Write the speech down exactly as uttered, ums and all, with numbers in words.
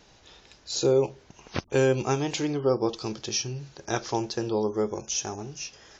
So, um, I'm entering a robot competition, the Appfront ten dollar Robot Challenge.